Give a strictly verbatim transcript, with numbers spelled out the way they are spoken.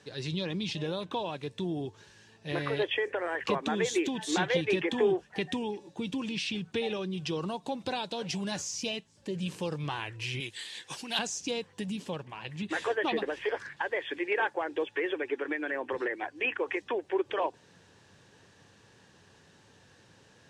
ai signori amici dell'Alcoa che tu eh, ma cosa c'entrano l'Alcoa? Che tu ma vedi, stuzzichi, ma vedi che, che, tu, tu... che tu cui tu lisci il pelo ogni giorno. Ho comprato oggi una assiette di formaggi, una assiette di formaggi. Ma cosa no, c'entra? Ma... Ma adesso ti dirà quanto ho speso, perché per me non è un problema. Dico che tu purtroppo